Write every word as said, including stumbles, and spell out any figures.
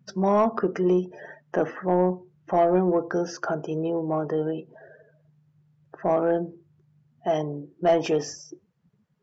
More quickly, the foreign workers continue moderate foreign and measures